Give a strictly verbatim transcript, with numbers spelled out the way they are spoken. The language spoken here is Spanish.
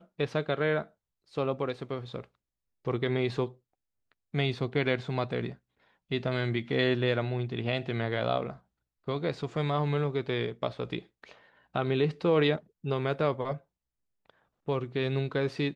esa carrera solo por ese profesor, porque me hizo, me hizo querer su materia. Y también vi que él era muy inteligente, me agradable. Creo que eso fue más o menos lo que te pasó a ti. A mí la historia no me atrapa porque nunca he, si-